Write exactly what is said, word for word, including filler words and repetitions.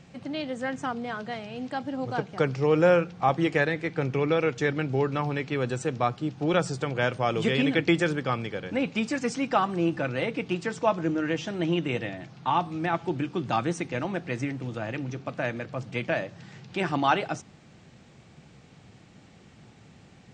इतने रिजल्ट सामने आ गए हैं, इनका फिर होगा मतलब क्या? कंट्रोलर, आप ये कह रहे हैं कि कंट्रोलर और चेयरमैन बोर्ड ना होने की वजह से बाकी पूरा सिस्टम गैर फाल हो गया, यानी कि टीचर्स भी काम नहीं कर रहे? नहीं, टीचर्स इसलिए काम नहीं कर रहे कि टीचर्स को आप रिम्यूनरेशन नहीं दे रहे हैं। आप, मैं आपको बिल्कुल दावे से कह रहा हूं, मैं प्रेसिडेंट हूं, जाहिर है मुझे पता है, मेरे पास डेटा है कि हमारे